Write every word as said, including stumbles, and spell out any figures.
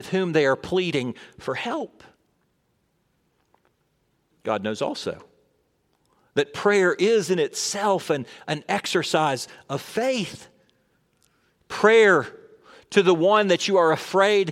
with whom they are pleading for help. God knows also that prayer is in itself an, an exercise of faith. Prayer to the one that you are afraid